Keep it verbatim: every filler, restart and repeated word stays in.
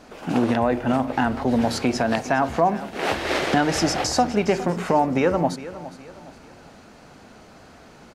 we're going to open up and pull the mosquito net out from. Now this is subtly different from the other mosquito.